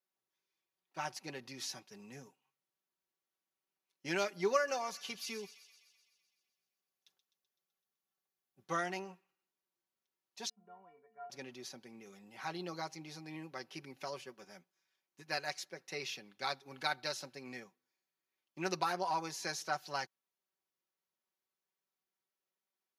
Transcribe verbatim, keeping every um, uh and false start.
God's going to do something new. You know, you want to know what else keeps you burning? Just knowing that God's going to do something new. And how do you know God's going to do something new? By keeping fellowship with him. That expectation, God, when God does something new. You know, the Bible always says stuff like,